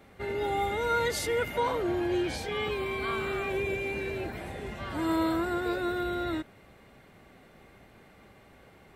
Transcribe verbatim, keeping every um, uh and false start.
我是风里是